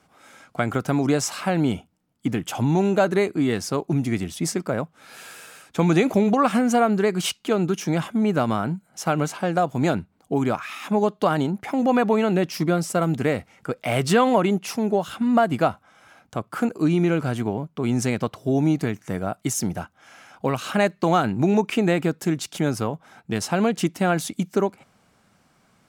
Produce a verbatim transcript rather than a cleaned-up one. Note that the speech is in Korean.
과연 그렇다면 우리의 삶이 이들 전문가들에 의해서 움직여질 수 있을까요? 전문적인 공부를 한 사람들의 그 식견도 중요합니다만 삶을 살다 보면 오히려 아무것도 아닌 평범해 보이는 내 주변 사람들의 그 애정 어린 충고 한마디가 더 큰 의미를 가지고 또 인생에 더 도움이 될 때가 있습니다. 올 한 해 동안 묵묵히 내 곁을 지키면서 내 삶을 지탱할 수 있도록